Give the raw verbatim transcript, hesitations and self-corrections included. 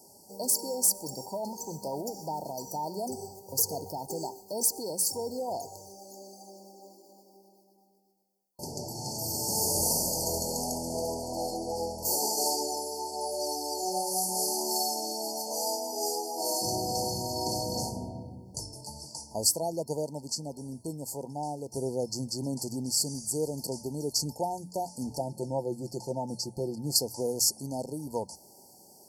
sbs.com.au barra Italian o scaricate la S B S Radio App. Australia, governo vicino ad un impegno formale per il raggiungimento di emissioni zero entro il duemilacinquanta, intanto nuovi aiuti economici per il New South Wales in arrivo.